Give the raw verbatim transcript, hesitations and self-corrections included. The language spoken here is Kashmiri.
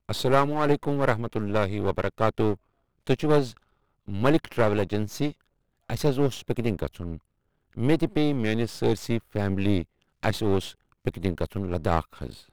السلام علیکم ورحمۃ اللہ وبرکاتہ تُہۍ چھِو حظ ملک ٹریول ایجنسی اَسہِ حظ اوس پِکنِک گژھُن مےٚ تہِ پیٚیہِ میٲنِس سٲرسٕے فیملی اَسہِ اوس پِکنِک گژھُن لداخ حظ